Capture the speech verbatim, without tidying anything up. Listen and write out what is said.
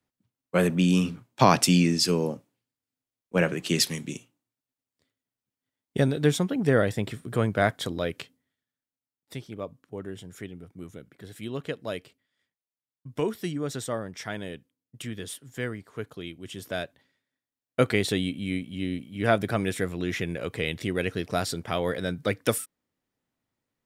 whether it be parties or whatever the case may be. Yeah, and there's something there, I think, if going back to like thinking about borders and freedom of movement, because if you look at like both the U S S R and China do this very quickly, which is that, okay, so you you you you have the communist revolution, okay, and theoretically class and power, and then like the